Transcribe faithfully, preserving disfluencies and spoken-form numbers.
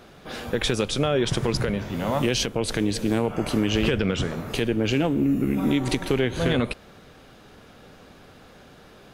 Jak się zaczyna, jeszcze Polska nie zginęła? Jeszcze Polska nie zginęła, póki my żyjemy. Kiedy my żyjemy? Kiedy my żyjemy? No, w niektórych... No nie, no.